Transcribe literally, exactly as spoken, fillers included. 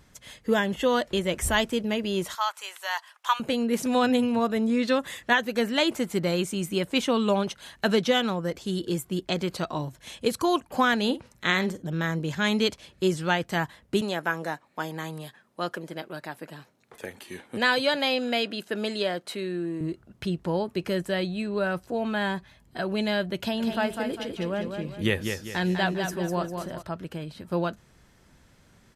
who I'm sure is excited. Maybe his heart is uh, pumping this morning more than usual. That's because later today sees the official launch of a journal that he is the editor of. It's called Kwani, and the man behind it is writer Binyavanga Wainaina. Welcome to Network Africa. Thank you. Now, your name may be familiar to people because uh, you were former uh, winner of the Cane, Cane Prize for Literature, weren't you? Yes. yes. And that and was that for was what, what uh, publication? For what?